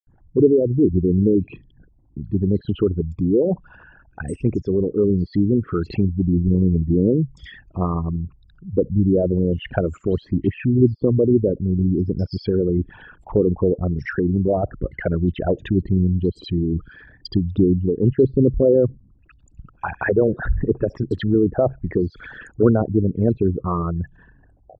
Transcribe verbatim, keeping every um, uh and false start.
What do they have to do? Do they make do they make some sort of a deal? I think it's a little early in the season for teams to be wheeling and dealing. Um, but do the Avalanche kind of force the issue with somebody that maybe isn't necessarily quote-unquote on the trading block, but kind of reach out to a team just to to gauge their interest in a player? I, I don't. It, that's it's really tough because we're not given answers on